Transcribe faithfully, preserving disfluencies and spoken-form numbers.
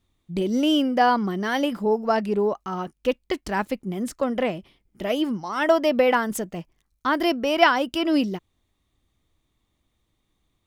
ಡೆಲ್ಲಿಯಿಂದ ಮನಾಲಿಗ್ ಹೋಗ್ವಾಗಿರೋ ಆ ಕೆಟ್ಟ್ traffic ನೆನ್ಸ್‌ಕೊಂಡ್ರೆ drive ಮಾಡೋದೇ ಬೇಡ ಅನ್ಸತ್ತೆ, ಆದ್ರೆ ಬೇರೆ ಆಯ್ಕೆನೂ ಇಲ್ಲ.